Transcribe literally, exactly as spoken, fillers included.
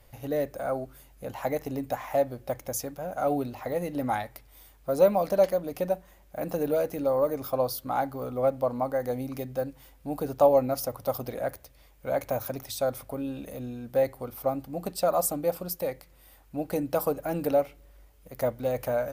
المؤهلات او الحاجات اللي انت حابب تكتسبها او الحاجات اللي معاك. فزي ما قلت لك قبل كده، انت دلوقتي لو راجل خلاص معاك لغات برمجة جميل جدا، ممكن تطور نفسك وتاخد رياكت. رياكت هتخليك تشتغل في كل الباك والفرونت، ممكن تشتغل اصلا بيها فول ستاك. ممكن تاخد انجلر كبلا